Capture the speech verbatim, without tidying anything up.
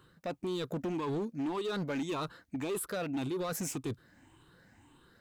ಪತ್ನಿಯ ಕುಟುಂಬವು ನೋಯಾನ್ ಬಳಿಯ ಗೈಸ್ಕಾರ್ಡ್ನಲ್ಲಿ ವಾಸಿಸುತ್ತಿತ್ತು.